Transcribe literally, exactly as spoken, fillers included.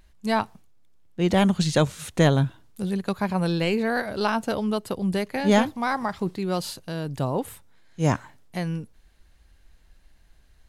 Ja. Wil je daar nog eens iets over vertellen? Dat wil ik ook graag aan de lezer laten om dat te ontdekken, ja? zeg maar. Maar goed, die was uh, doof. Ja. En